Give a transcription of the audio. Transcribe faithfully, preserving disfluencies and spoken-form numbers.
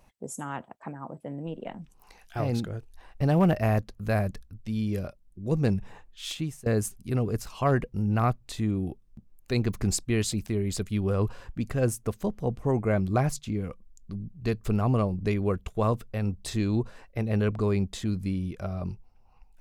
does not come out within the media. Alex, and, go ahead. And I want to add that the uh, woman, she says, you know, it's hard not to think of conspiracy theories, if you will, because the football program last year did phenomenal. They were twelve and two and ended up going to the um,